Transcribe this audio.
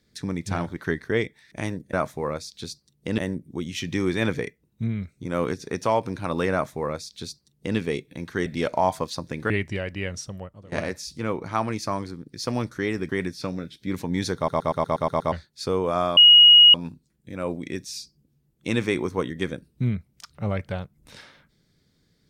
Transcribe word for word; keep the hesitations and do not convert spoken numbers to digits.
too many times yeah. we create, create, and out for us. Just in, and what you should do is innovate. Mm. You know, it's it's all been kind of laid out for us. Just innovate and create the off of something great. Create the idea in some way. Other yeah, way. It's, you know, how many songs have, someone created that created so much beautiful music. So, uh, um, you know, it's innovate with what you're given. Mm, I like that.